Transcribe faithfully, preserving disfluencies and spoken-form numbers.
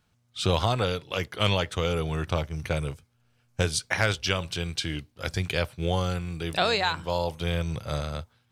So Honda, like unlike Toyota, we were talking kind of has has jumped into I think F one. They've oh, been yeah. involved in. Uh,